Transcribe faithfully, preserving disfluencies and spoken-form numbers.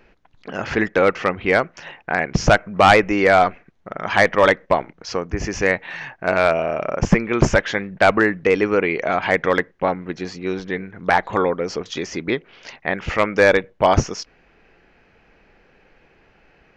uh, filtered from here and sucked by the uh, uh, hydraulic pump. So this is a uh, single section double delivery uh, hydraulic pump which is used in backhoe loaders of J C B, and from there it passes